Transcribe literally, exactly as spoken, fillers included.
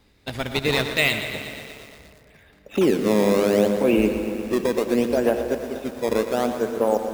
Da far vedere al tempo. Sì, no, poi ripeto che in Italia spesso si corre tanto e troppo.